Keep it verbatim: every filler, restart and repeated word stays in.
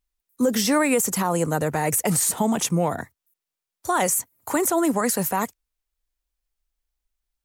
luxurious Italian leather bags, and so much more. Plus, Quince only works with factories